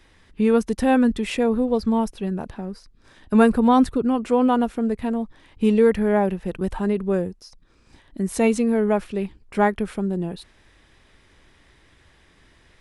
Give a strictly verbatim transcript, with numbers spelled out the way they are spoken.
He was determined to show who was master in that house, and when commands could not draw Nanna from the kennel, he lured her out of it with honeyed words, and seizing her roughly, dragged her from the nurse.